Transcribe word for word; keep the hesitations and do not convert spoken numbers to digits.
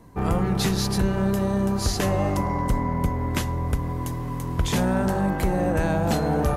I'm just an insect trying to get out of